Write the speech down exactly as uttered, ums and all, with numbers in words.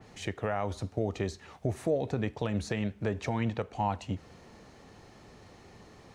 Shekarau supporters who faulted the claim, saying they joined the party